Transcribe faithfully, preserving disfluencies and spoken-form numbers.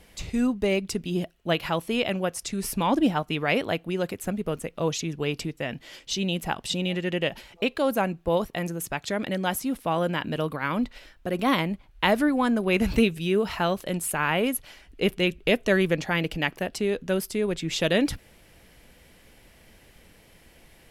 too big to be like healthy and what's too small to be healthy, right? Like we look at some people and say, oh, she's way too thin. She needs help. She needed it. It goes on both ends of the spectrum. And unless you fall in that middle ground, but again, everyone, the way that they view health and size, if they, if they're even trying to connect that to those two, which you shouldn't,